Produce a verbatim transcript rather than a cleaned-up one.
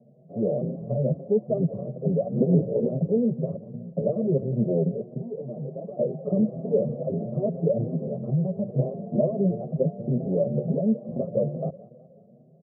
Ion feiert bis Sonntag in der Mini-Firma Innenstadt. Radio Regenbogen ist wie immer mit dabei. Kommt zu uns als V T M-Ambassador. Morgen ab sechzehn Uhr mit Lenz nach Deutschland.